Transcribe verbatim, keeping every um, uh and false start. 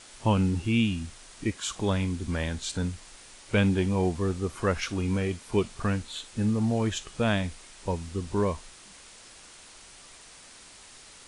"Hun-He!" exclaimed Manston, bending over the freshly made footprints in the moist bank of the brook.